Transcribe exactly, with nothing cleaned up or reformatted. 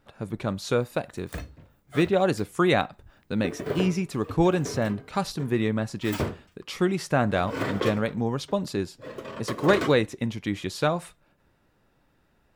have become so effective. Vidyard is a free app that makes it easy to record and send custom video messages that truly stand out and generate more responses. It's a great way to introduce yourself,